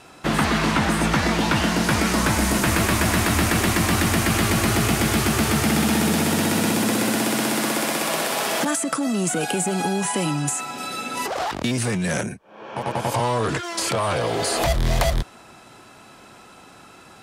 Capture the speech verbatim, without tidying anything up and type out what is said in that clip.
Classical music is in all things, even in hard styles.